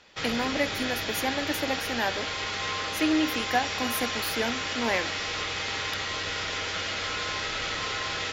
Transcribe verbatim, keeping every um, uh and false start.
El nombre chino especialmente seleccionado significa consecución nueva.